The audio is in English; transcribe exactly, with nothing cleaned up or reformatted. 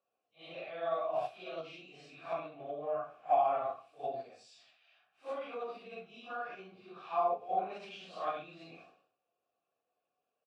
in the era of P L G is becoming more product focused. Before we go to dig deeper into how organizations are using